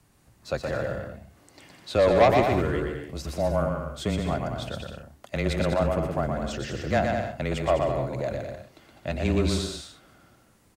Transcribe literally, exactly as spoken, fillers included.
sectarian. So Rafi Hariri was the former Sunni Prime Minister, and he was going to run for the Prime Ministership again, and he was probably going to get it. And he was